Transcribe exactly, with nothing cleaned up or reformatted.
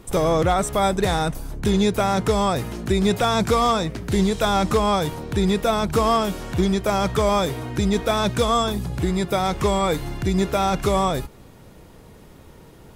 Сто раз подряд. Ты не такой, ты не такой, ты не такой, ты не такой, ты не такой, ты не такой, ты не такой, ты не такой.